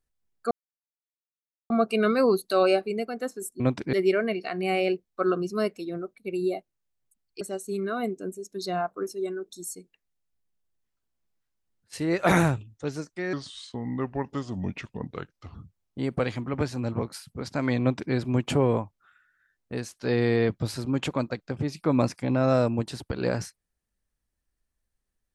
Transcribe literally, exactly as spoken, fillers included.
como que no me gustó y a fin de cuentas pues No te- le dieron el gane a él por lo mismo de que yo no quería. Es así, ¿no? Entonces pues ya por eso ya no quise. Sí, pues es que, Son deportes de mucho contacto. y por ejemplo, pues en el box, pues también no te- es mucho, este, pues es mucho contacto físico, más que nada muchas peleas.